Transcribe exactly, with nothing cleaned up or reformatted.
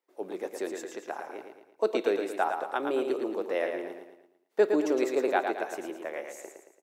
obbligazioni societarie, o titoli di Stato a medio e lungo termine, per cui c'è un rischio legato ai tassi di interesse.